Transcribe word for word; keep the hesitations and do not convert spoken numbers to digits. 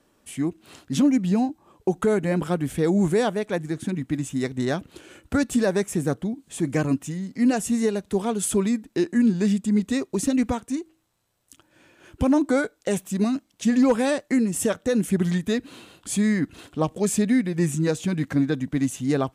Jean Lubion, au cœur d'un bras de fer ouvert avec la direction du P D C R D A, peut-il avec ses atouts se garantir une assise électorale solide et une légitimité au sein du parti? Pendant que, estimant qu'il y aurait une certaine fébrilité sur la procédure de désignation du candidat du P D C I à la